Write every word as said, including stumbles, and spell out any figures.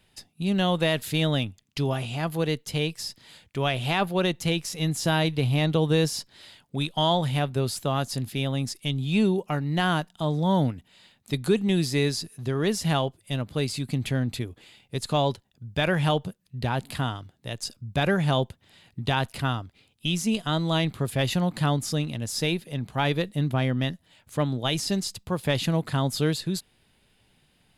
You know that feeling. Do I have what it takes? Do I have what it takes inside to handle this? We all have those thoughts and feelings, and you are not alone. The good news is there is help and a place you can turn to. It's called better help dot com. That's better help dot com. Easy online professional counseling in a safe and private environment from licensed professional counselors whose